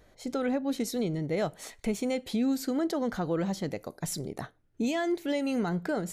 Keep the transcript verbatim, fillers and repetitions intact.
시도를 해보실 수는 있는데요. 대신에 비웃음은 조금 각오를 하셔야 될 것 같습니다. 이안 플레밍만큼